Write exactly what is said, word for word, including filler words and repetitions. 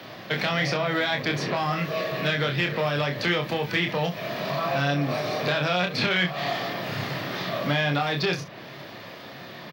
Coming, so I reacted, spun, and then I got hit by like three or four people, and that hurt too. Man, I just